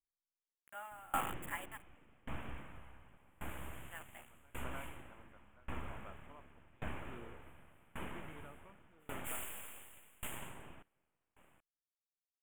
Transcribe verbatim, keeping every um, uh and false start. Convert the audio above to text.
ก็ใช้ทั้งแล้วแต่